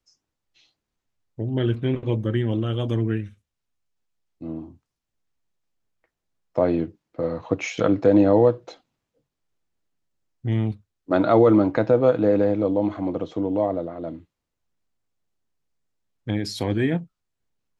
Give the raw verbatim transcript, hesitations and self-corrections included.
هما الاتنين غدارين والله، غدروا بيا. مم. طيب آه، خد سؤال تاني اهوت. مم. من أول من كتب لا إله إلا الله محمد رسول الله على العلم؟ إيه، السعودية.